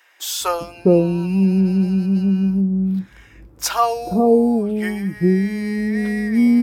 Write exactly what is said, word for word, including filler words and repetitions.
春秋雨。